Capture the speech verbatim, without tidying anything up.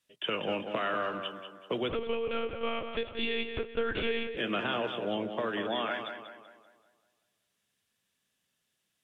to own firearms, but with fifty-eight to thirty-eight in the House along party lines.